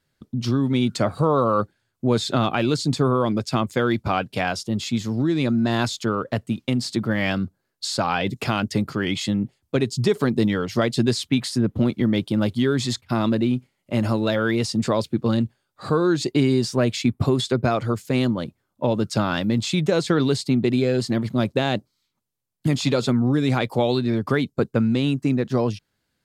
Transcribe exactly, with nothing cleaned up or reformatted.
drew me to her was uh, I listened to her on the Tom Ferry podcast, and she's really a master at the Instagram side, content creation, but it's different than yours, right? So this speaks to the point you're making. Like yours is comedy and hilarious and draws people in. Hers is like she posts about her family all the time, and she does her listing videos and everything like that. And she does them really high quality. They're great. But the main thing that draws